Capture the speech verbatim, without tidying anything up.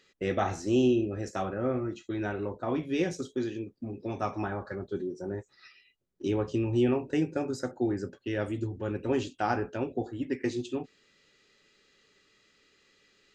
é, barzinho, restaurante, culinária local e ver essas coisas de um contato maior com a natureza, né? Eu aqui no Rio não tenho tanto essa coisa, porque a vida urbana é tão agitada, é tão corrida, que a gente não